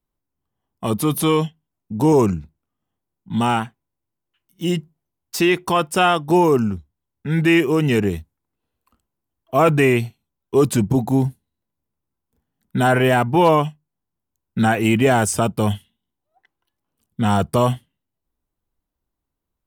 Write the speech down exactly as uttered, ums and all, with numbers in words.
ọtụtụ goolu ma ịchịkọta goolu ndị o nyere, ọ dị otu puku, narị abụọ na iri asatọ na atọ.